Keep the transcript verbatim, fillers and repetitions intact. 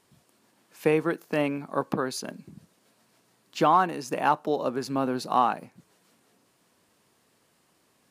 Favorite thing or person? John is the apple of his mother's eye.